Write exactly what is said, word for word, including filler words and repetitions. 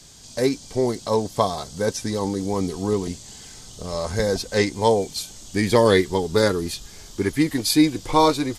eight point oh five. That's the only one that really uh, has eight volts. These are eight volt batteries. But if you can see the positive